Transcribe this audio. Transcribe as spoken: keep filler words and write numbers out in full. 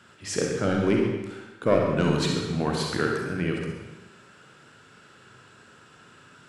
he said kindly. God knows you have more spirit than any of them.